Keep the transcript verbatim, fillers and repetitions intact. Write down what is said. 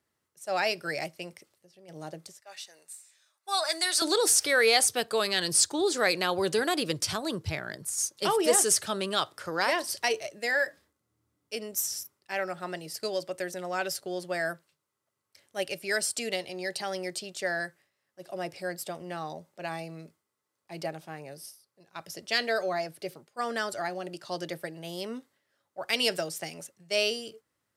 So I agree. I think there's going to be a lot of discussions. Well, and there's a little scary aspect going on in schools right now where they're not even telling parents if oh, yeah. this is coming up, correct? Yes. I, they're in, I don't know how many schools, but there's in a lot of schools where, like, if you're a student and you're telling your teacher, like, oh, my parents don't know, but I'm identifying as an opposite gender, or I have different pronouns, or I want to be called a different name, or any of those things, they